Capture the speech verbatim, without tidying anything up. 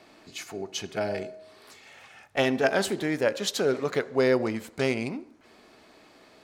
for today. And uh, as we do that, just to look at where we've been,